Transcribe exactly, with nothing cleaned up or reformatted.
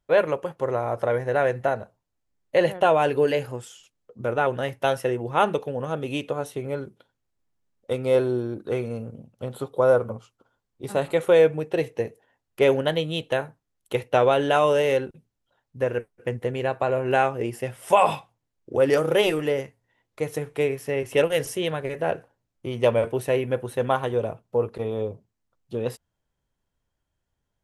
verlo pues por la, a través de la ventana. Él claro. estaba algo lejos, ¿verdad? A una distancia, dibujando con unos amiguitos así en el, en el, en, en sus cuadernos. Y sabes Ajá. qué fue muy triste, que una niñita que estaba al lado de él, de repente mira para los lados y dice, ¡Fo! Huele horrible, que se, que se hicieron encima, ¿qué tal? Y ya me puse ahí, me puse más a llorar, porque yo decía,